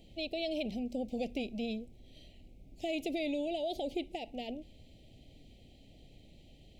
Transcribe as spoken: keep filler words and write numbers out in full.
นี่ก็ยังเห็นทำตัวปกติดีใครจะไปรู้แล้วว่าเขาคิดแบบนั้น